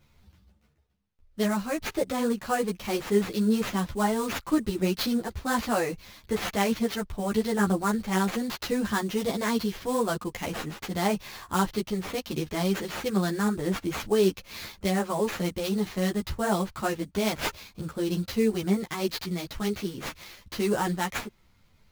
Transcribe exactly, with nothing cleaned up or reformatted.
There are hopes that daily COVID cases in New South Wales could be reaching a plateau. The state has reported another one thousand two hundred eighty-four local cases today after consecutive days of similar numbers this week. There have also been a further twelve COVID deaths, including two women aged in their twenties. Two unvaccinated